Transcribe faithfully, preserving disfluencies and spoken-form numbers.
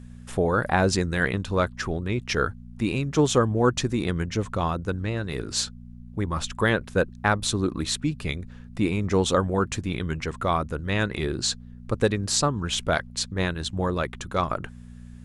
For, as in their intellectual nature, the angels are more to the image of God than man is, we must grant that, absolutely speaking, the angels are more to the image of God than man is, but that in some respects man is more like to God.